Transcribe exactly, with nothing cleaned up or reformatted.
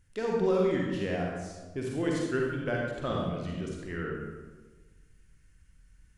Go blow your jets. His voice drifted back to Tom as he disappeared.